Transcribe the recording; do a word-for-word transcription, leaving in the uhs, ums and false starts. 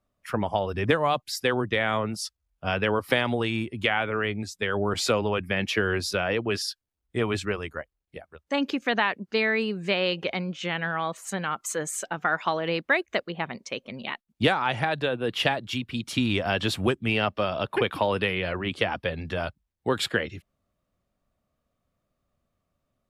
from a holiday. There were ups, there were downs, uh, there were family gatherings, there were solo adventures. Uh, it was it was really great. Yeah, really. Thank you for that very vague and general synopsis of our holiday break that we haven't taken yet. Yeah, I had uh, the Chat G P T uh, just whip me up a, a quick holiday uh, recap, and uh, works great.